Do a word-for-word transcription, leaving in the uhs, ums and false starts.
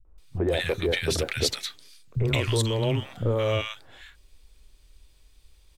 hogy elteszi ezt a gestet. Én azt gondolom,